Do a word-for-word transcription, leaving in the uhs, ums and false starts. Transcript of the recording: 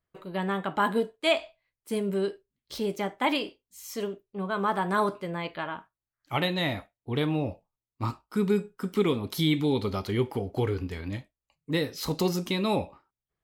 がなんかバグって全部消えちゃったりするのがまだ治ってないから。あれね、俺も MacBook Pro のキーボードだとよく起こるんだよね。で、外付けの